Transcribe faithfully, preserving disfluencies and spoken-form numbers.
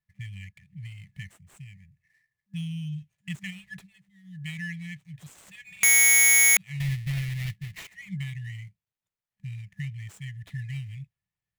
I like the Pixel seven. So, it's got over twenty-four hour battery life, up to seventy hour battery life with extreme battery, uh, probably say we're turned on.